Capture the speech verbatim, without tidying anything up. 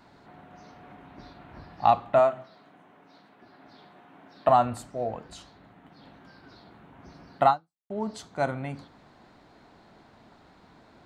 after transpose transpose करने